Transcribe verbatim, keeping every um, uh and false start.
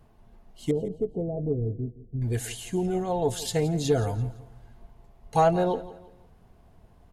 He also collaborated in The Funeral of Saint Jerome, Panel